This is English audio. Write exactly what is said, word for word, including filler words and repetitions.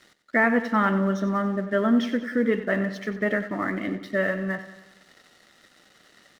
Graviton was among the villains recruited by Mister Bitterhorn into Myth.